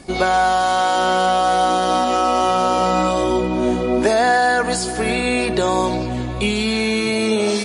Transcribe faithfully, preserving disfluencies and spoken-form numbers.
Bow. There is freedom in